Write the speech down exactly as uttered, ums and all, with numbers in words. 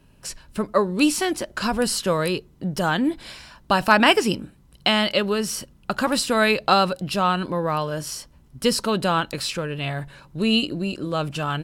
from a recent cover story done by Five Magazine. And it was a cover story of John Morales, Disco Don extraordinaire. We we love John.